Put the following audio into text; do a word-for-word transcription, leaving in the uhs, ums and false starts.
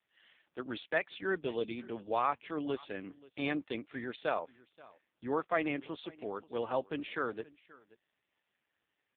that respects your ability to watch or listen and think for yourself. Your financial support will help ensure that